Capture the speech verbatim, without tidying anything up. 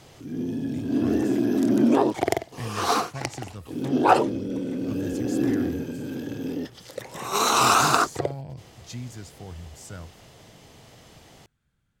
Faces the full of this experience. He saw Jesus for himself.